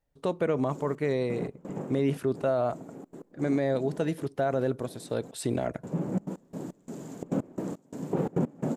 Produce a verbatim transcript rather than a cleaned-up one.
gusto, pero más porque me disfruta, me, me gusta disfrutar del proceso de cocinar.